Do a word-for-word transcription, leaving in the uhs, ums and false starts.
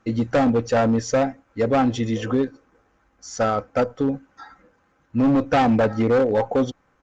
igitambo cya misa yabanjirijwe saa tatu n'umutambagiro wakozwe